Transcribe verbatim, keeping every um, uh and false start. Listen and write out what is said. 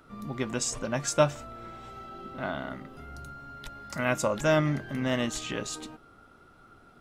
we'll give this the next stuff. Um, and that's all of them. And then it's just